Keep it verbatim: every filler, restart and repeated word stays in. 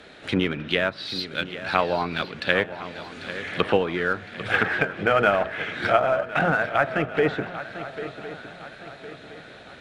Can you even guess Can you even guess how long that would take? Long that would take? The full year? no, no. Uh, I think basically.